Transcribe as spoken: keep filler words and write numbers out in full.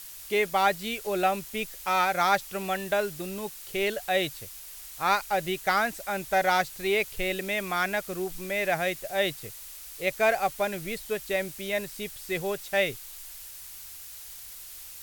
मुक्केबाजी ओलम्पिक आ राष्ट्रमंडल दुनू खेल अछि आ अधिकांश अन्तर्राष्ट्रीय खेलमे मानक रूपमे रहैत अछि, एकर अपन विश्व चैम्पियनशिप सेहो छै।